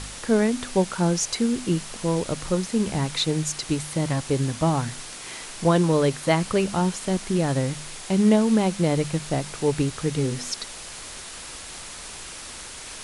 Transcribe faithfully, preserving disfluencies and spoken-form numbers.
Current will cause two equal opposing actions to be set up in the bar. One will exactly offset the other, and no magnetic effect will be produced.